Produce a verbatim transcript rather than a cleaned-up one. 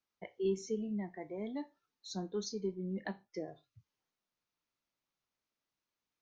et Selina Cadell sont aussi devenus acteurs.